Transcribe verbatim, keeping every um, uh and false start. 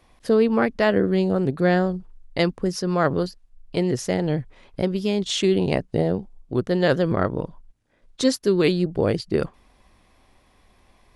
So he marked out a ring on the ground and put some marbles in the center and began shooting at them with another marble, just the way you boys do.